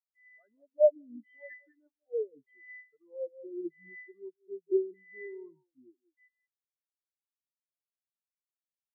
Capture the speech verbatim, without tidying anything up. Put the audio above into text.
Звоню домой, твой телефончик. Срочно возьми трубку, гондончик.